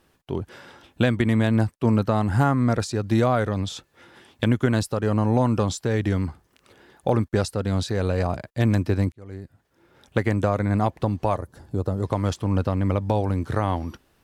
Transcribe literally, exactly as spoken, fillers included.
muuttui. Lempinimenä tunnetaan Hammers ja The Irons ja nykyinen stadion on London Stadium, Olympiastadion siellä ja ennen tietenkin oli legendaarinen Upton Park, jota, joka myös tunnetaan nimellä Bowling Ground.